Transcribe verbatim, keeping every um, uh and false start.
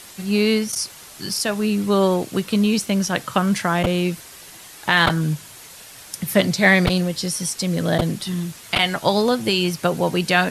use, so we will, we can use things like Contrave, um, phentermine, which is a stimulant, mm. and all of these, but what we don't